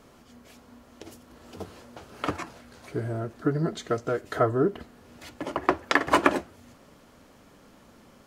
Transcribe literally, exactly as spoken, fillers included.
Okay, I've pretty much got that covered.